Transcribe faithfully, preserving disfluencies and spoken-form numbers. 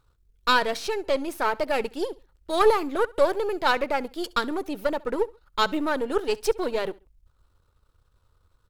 ఆ Russian tennis ఆటగాడికి పోలాండ్లో tournament ఆడటానికి అనుమతి ఇవ్వనప్పుడు అభిమానులు రెచ్చిపోయారు.